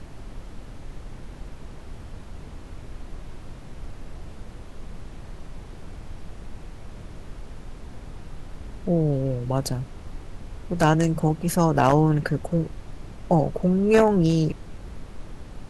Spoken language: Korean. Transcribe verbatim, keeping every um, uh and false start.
오, 맞아. 나는 거기서 나온 그 공, 어, 공룡이